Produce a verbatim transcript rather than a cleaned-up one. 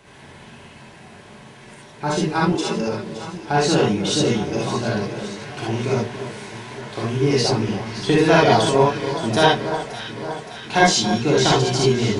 他是他目前的拍摄与摄影都放在同一个同一页上面，所以这代表说你在开启一个相机界面。